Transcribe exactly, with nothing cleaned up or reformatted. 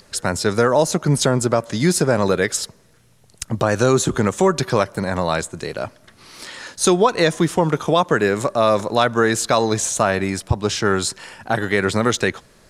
expensive. There are also concerns about the use of analytics by those who can afford to collect and analyze the data. So what if we formed a cooperative of libraries, scholarly societies, publishers, aggregators, and other stakeholders